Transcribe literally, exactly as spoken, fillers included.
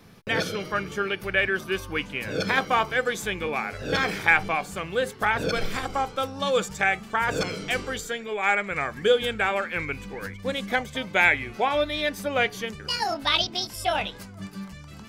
National Furniture Liquidators this weekend. Half off every single item. Not half off some list price, but half off the lowest tagged price on every single item in our million dollar inventory. When it comes to value, quality, and selection, nobody beats Shorty.